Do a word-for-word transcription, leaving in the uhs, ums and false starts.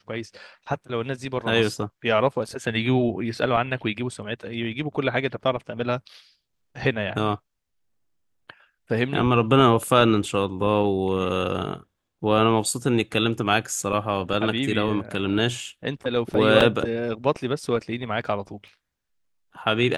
كويس. حتى لو الناس دي بره ايوه مصر صح. بيعرفوا اساسا يجيبوا يسالوا عنك ويجيبوا سمعتك، يجيبوا كل حاجه انت بتعرف تعملها هنا يعني. اه يا فاهمني؟ عم ربنا يوفقنا ان شاء الله و... وانا مبسوط اني اتكلمت معاك الصراحة، بقالنا كتير اوي حبيبي، ما اتكلمناش. انت لو في اي وقت وابقى آه، اخبط لي بس وهتلاقيني معاك على طول. حبيبي